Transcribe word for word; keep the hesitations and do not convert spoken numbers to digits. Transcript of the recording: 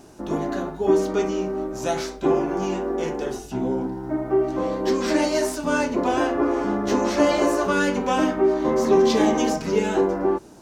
Только, Господи, за что мне это все? Чужая свадьба, чужая свадьба, случайный взгляд.